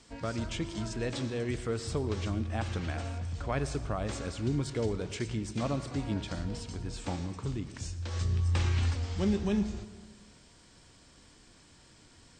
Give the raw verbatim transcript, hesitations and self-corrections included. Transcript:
Buddy Tricky's legendary first solo joint Aftermath. Quite a surprise, as rumors go that Tricky is not on speaking terms with his former colleagues. When, when